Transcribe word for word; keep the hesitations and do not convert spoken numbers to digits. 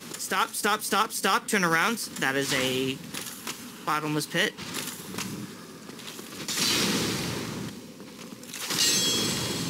Stop, stop, stop, stop. Turn around. That is a bottomless pit.